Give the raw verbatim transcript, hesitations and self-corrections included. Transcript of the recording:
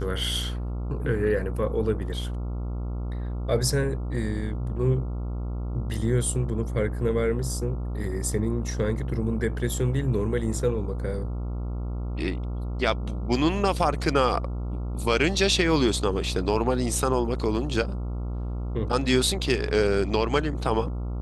var. Öyle yani ba- olabilir. Abi sen e, bunu biliyorsun, bunun farkına varmışsın. E, senin şu anki durumun depresyon değil, normal insan olmak abi. E, Ya bu- bunun da farkına varınca şey oluyorsun ama işte normal insan olmak olunca Hı. lan diyorsun ki e, normalim tamam.